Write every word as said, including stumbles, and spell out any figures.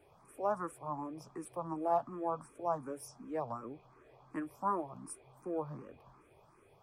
Flavifrons is from the Latin word flavus, yellow, and frons, forehead.